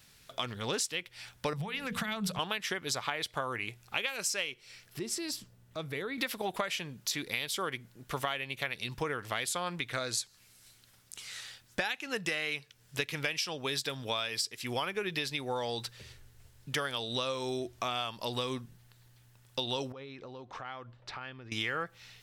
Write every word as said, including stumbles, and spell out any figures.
unrealistic, but avoiding the crowds on my trip is the highest priority. I gotta say, this is a very difficult question to answer or to provide any kind of input or advice on, because back in the day, the conventional wisdom was if you want to go to Disney World during a low, um, a low, a low wait, a low crowd time of the year,